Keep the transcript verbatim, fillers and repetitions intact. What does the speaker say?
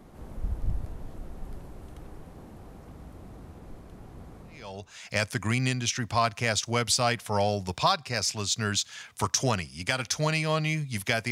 At the Green Industry Podcast website for all the podcast listeners for twenty. You got a twenty on you, you've got the